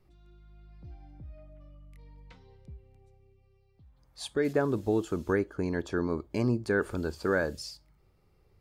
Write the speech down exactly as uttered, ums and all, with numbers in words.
Spray down the bolts with brake cleaner to remove any dirt from the threads.